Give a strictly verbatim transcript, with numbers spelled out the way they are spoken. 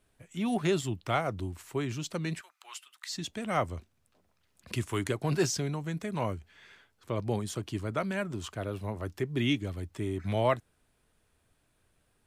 E o resultado foi justamente o oposto do que se esperava, que foi o que aconteceu em noventa e nove. Você fala, bom, isso aqui vai dar merda, os caras vão vai ter briga, vai ter morte.